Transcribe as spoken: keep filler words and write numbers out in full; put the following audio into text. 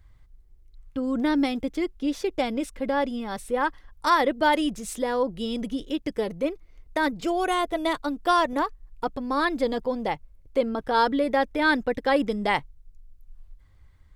Tournament च किश tennis खढारियें आसेआ हर बारी जिसलै ओह् गेंद गी हिट करदे न तां जोरै कन्नै हंकारना अपमानजनक होंदा ऐ ते मकाबले दा ध्यान भटकाई दिंदा ऐ।